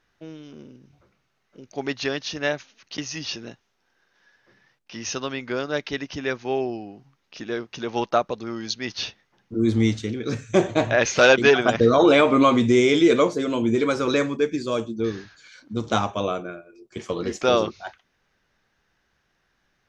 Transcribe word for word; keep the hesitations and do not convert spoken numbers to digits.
um, um comediante, né, que existe, né? Que, se eu não me engano, é aquele que levou que, le, que levou o tapa do Will Smith. Will Smith, ele mesmo. É a história dele, né? Eu não lembro o nome dele, eu não sei o nome dele, mas eu lembro do episódio do, do tapa lá, na, que ele falou da esposa. Então,